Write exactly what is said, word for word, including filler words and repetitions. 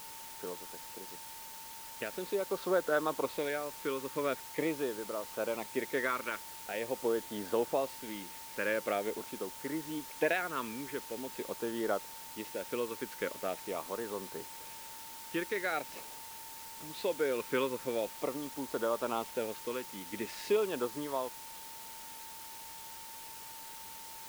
filozofy v krizi. Já jsem si jako své téma pro seriál Filozofové v krizi vybral Sørena Kierkegaarda a jeho pojetí zoufalství, které je právě určitou krizí, která nám může pomoci otevírat jisté filozofické otázky a horizonty. Kierkegaard působil, filozofoval v první půlce devatenáctého století, kdy silně dozníval